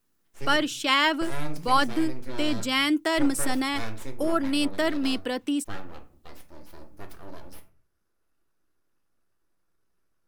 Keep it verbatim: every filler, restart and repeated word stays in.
पर शैव, बौद्ध ते जैन धर्म सनै होरनें धर्में प्रति